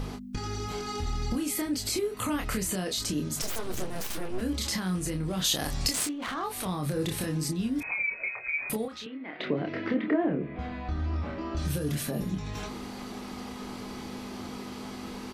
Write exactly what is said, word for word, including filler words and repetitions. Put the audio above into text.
We sent two crack research teams to some of the most remote towns in Russia to see how far Vodafone's new four G network could go. Vodafone.